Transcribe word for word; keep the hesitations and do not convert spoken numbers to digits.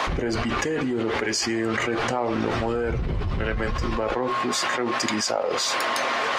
presbiterio lo preside un retablo moderno con elementos barrocos reutilizados.